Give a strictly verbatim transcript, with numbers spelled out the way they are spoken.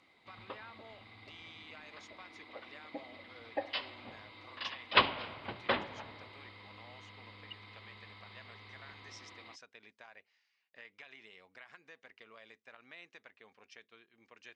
Parliamo di aerospazio, parliamo eh, di un progetto che tutti i nostri ascoltatori conoscono, periodicamente ne parliamo, è il grande sistema satellitare eh, Galileo, grande perché lo è letteralmente, perché è un progetto, un progetto